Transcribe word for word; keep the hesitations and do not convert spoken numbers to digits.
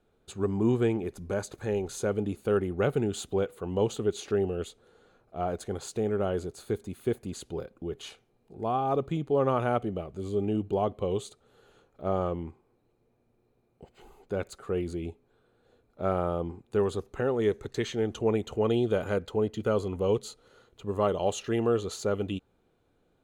It's removing its best-paying seventy thirty revenue split for most of its streamers. Uh, it's going to standardize its fifty fifty split, which a lot of people are not happy about. This is a new blog post. Um, that's crazy. Um, there was apparently a petition in twenty twenty that had twenty-two thousand votes to provide all streamers a seventy